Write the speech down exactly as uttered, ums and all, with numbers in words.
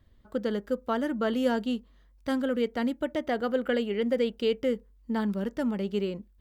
தாக்குதலுக்கு பலர் பலியாகி, தங்களுடைய தனிப்பட்ட தகவல்களை இழந்ததைக் கேட்டு நான் வருத்தமடைகிறேன்.